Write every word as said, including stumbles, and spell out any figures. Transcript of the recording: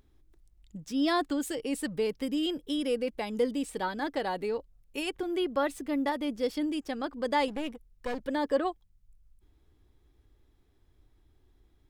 जि'यां तुस इस बेहतरीन हीरे दे पैंडल दी सराह्ना करा दे ओ, एह् तुं'दी बरसगंढा दे जशन दी चमक बधाई देग, कल्पना करो।